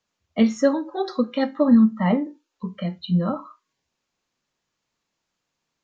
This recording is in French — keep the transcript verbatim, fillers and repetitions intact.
Elle se rencontre au Cap-Oriental, au Cap du Nord,